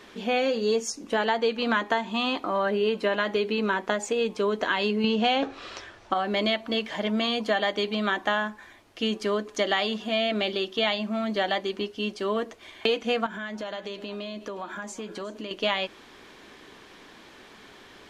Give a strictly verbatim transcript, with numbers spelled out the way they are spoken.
है ये ज्वाला देवी माता हैं और ये ज्वाला देवी माता से जोत आई हुई है और मैंने अपने घर में ज्वाला देवी माता की जोत जलाई है। मैं लेके आई हूँ ज्वाला देवी की जोत। गए थे वहाँ ज्वाला देवी में तो वहाँ से जोत लेके आए।